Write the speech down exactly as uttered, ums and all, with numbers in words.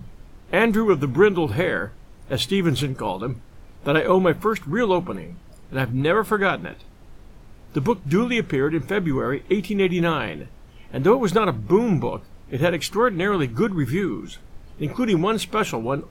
Andrew of the brindled hair, as Stevenson called him, that I owe my first real opening, and I've never forgotten it. The book duly appeared in February eighteen eighty-nine, and though it was not a boom book, it had extraordinarily good reviews, including one special one